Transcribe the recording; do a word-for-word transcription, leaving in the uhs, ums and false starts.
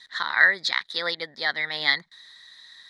Har, ejaculated the other man.